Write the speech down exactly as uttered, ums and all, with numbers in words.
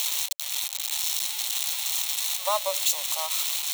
баба в чулках.